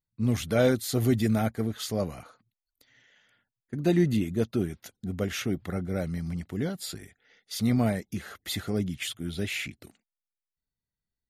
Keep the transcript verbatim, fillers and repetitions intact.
нуждаются в одинаковых словах. Когда людей готовят к большой программе манипуляции, снимая их психологическую защиту,